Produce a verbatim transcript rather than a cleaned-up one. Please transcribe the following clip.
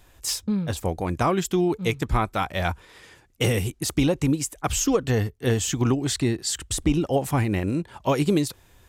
mm. altså foregår en dagligstue, mm. ægtepar, der er øh, spiller det mest absurde øh, psykologiske spil over for hinanden, og ikke mindst